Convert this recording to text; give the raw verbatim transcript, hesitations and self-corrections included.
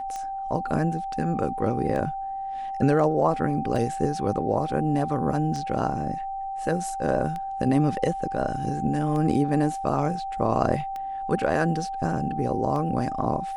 All kinds of timber grow here, and there are watering places where the water never runs dry. So, sir, the name of Ithaca is known even as far as Troy, which I understand to be a long way off.